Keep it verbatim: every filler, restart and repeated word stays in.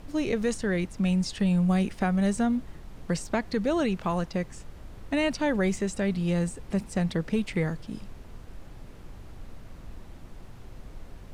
eviscerates mainstream white feminism, respectability politics, and anti-racist ideas that center patriarchy.